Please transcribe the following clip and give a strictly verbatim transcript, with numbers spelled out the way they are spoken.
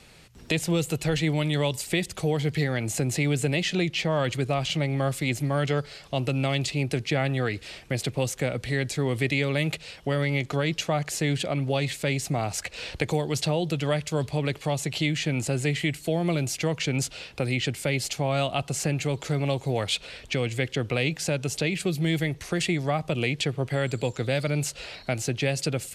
This was the thirty-one-year-old's fifth court appearance since he was initially charged with Aisling Murphy's murder on the nineteenth of January. Mister Puska appeared through a video link wearing a grey tracksuit and white face mask. The court was told the Director of Public Prosecutions has issued formal instructions that he should face trial at the Central Criminal Court. Judge Victor Blake said the state was moving pretty rapidly to prepare the book of evidence and suggested a